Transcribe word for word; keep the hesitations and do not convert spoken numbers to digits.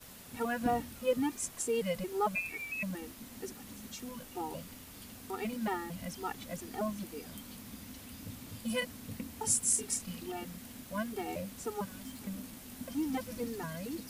However, he had never succeeded in loving a woman as much as a tulip bulb, or any man as much as an Elzevir. He had passed sixty when, one day, someone asked him, "Have you never been married?"